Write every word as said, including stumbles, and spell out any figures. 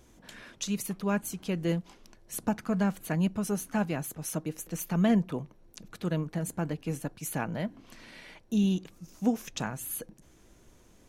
Czyli w sytuacji, kiedy spadkodawca nie pozostawia po sobie testamentu, w którym ten spadek jest zapisany, i wówczas